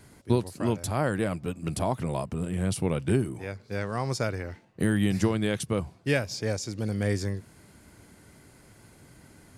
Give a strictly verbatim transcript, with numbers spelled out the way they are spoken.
A little, little tired, yeah. I've been, been talking a lot, but yeah, that's what I do. Yeah, yeah, we're almost out of here. Are you enjoying the expo? Yes, yes, it's been amazing.